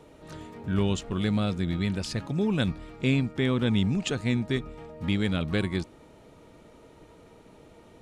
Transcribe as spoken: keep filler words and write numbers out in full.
Los problemas de vivienda se acumulan, empeoran y mucha gente vive en albergues